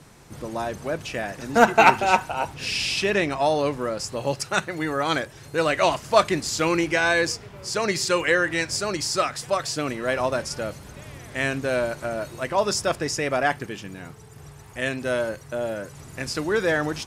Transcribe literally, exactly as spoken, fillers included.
the live web chat, and these people were just shitting all over us the whole time we were on it. They're like, oh, fucking Sony guys. Sony's so arrogant. Sony sucks. Fuck Sony, right? All that stuff. And, uh, uh, like, all the stuff they say about Activision now. And, uh, uh, and so we're there, and we're just